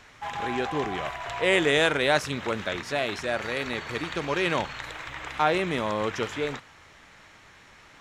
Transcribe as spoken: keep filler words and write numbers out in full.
Río Turbio, L R A cincuenta y seis, R N Perito Moreno, A M ochocientos.